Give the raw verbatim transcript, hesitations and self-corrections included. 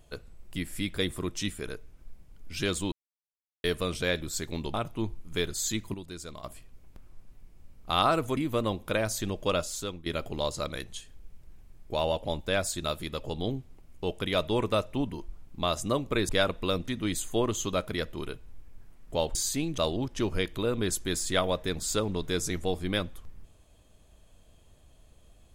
que fica infrutífera. Jesus. Evangelho segundo Marcos, versículo dezenove. A árvore viva não cresce no coração miraculosamente. Qual acontece na vida comum, o Criador dá tudo, mas não quer plantio do esforço da criatura. Qual sim da útil reclama especial atenção no desenvolvimento.